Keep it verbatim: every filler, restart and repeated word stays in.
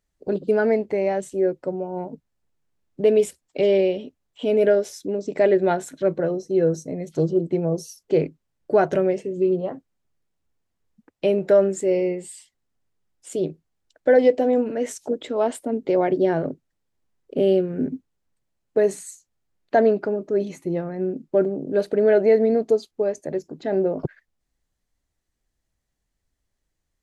Últimamente ha sido como de mis eh, géneros musicales más reproducidos en estos últimos, que cuatro meses diría. Entonces, sí, pero yo también me escucho bastante variado. Em, pues también como tú dijiste, yo en, por los primeros diez minutos puedo estar escuchando